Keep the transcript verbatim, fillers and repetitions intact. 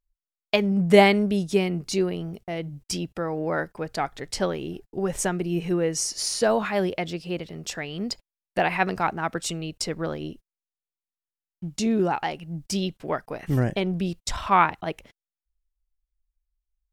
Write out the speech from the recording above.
and then begin doing a deeper work with Doctor Tilley, with somebody who is so highly educated and trained that I haven't gotten the opportunity to really do that like deep work with right. and be taught like